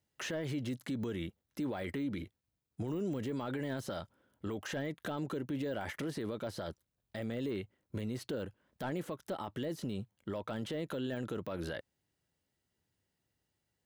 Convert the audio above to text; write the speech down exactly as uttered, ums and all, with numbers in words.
लोकशाय ही जितकी बरी, ती वायटय बी. म्हणून म्हजें मागणें आसा, लोकशायेंत काम करपी जे राष्ट्रसेवक आसात, एम एल ए, मिनिस्टर, तांणी फक्त आपलेंच न्ही, लोकांचेंय कल्याण करपाक जाय.